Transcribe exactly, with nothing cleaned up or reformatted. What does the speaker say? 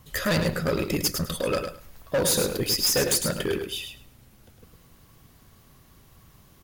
Keine Qualitätskontrolle, außer durch sich selbst natürlich.